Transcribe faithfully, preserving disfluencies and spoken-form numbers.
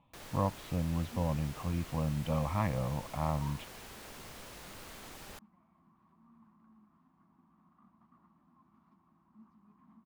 Robson was born in Cleveland, Ohio, and